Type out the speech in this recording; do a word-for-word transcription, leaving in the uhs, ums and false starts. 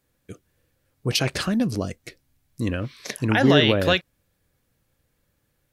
which I kind of like, you know, in a I weird like, way. Like,